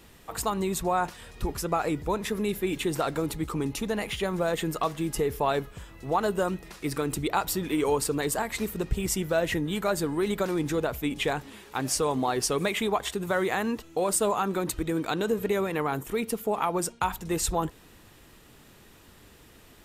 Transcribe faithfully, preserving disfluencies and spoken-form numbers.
Rockstar Newswire talks about a bunch of new features that are going to be coming to the next gen versions of G T A five. One of them is going to be absolutely awesome. That is actually for the P C version. You guys are really going to enjoy that feature, and so am I. So make sure you watch to the very end. Also, I'm going to be doing another video in around three to four hours after this one.